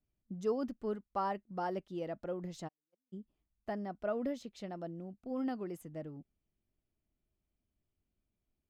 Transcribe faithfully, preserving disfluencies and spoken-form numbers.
Jodhpur park ಬಾಲಕಿಯರ ಪ್ರೌಢಶಾಲೆಯಲ್ಲಿ ತನ್ನ ಪ್ರೌಢಶಿಕ್ಷಣವನ್ನು ಪೂರ್ಣಗೊಳಿಸಿದರು.